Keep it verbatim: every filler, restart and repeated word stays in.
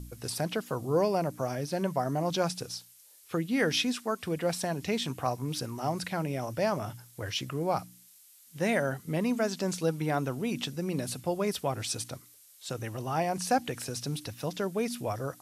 with the Center for Rural Enterprise and Environmental Justice. For years, she's worked to address sanitation problems in Lowndes County, Alabama, where she grew up. There, many residents live beyond the reach of the municipal wastewater system, so they rely on septic systems to filter wastewater